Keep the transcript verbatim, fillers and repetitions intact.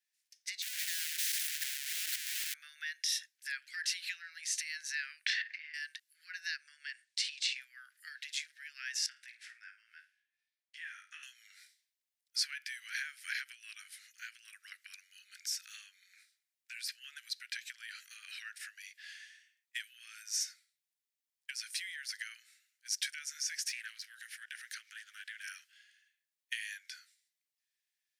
Did you have a moment that particularly stands out, and what did that moment teach you, or, or did you realize something from that moment? Yeah, um, so I do. I have I have a lot of I have a lot of rock bottom moments. Um, there's one that was particularly uh, hard for me. It was it was a few years ago. It's two thousand sixteen. I was working for a different company than I do now, and